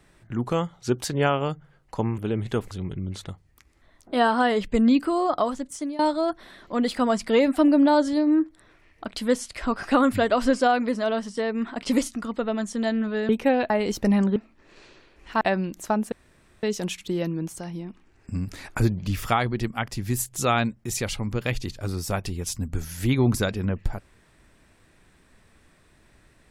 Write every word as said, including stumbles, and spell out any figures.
Luca, siebzehn Jahre, komme Wilhelm-Hittorf-Museum in Münster. Ja, hi, ich bin Nico, auch siebzehn Jahre und ich komme aus Greven vom Gymnasium. Aktivist kann man vielleicht auch so sagen, wir sind alle aus derselben Aktivistengruppe, wenn man es so nennen will. Rike, hi, ich bin Henry, zwanzig und studiere in Münster hier. Also die Frage mit dem Aktivistsein ist ja schon berechtigt. Also seid ihr jetzt eine Bewegung, seid ihr eine Partei?